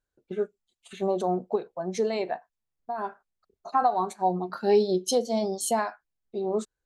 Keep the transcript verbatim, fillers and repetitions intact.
就是就是那种鬼魂之类的。那他的王朝我们可以借鉴一下，比如